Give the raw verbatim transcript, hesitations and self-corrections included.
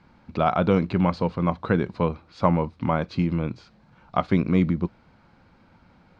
Like, I don't give myself enough credit for some of my achievements. I think maybe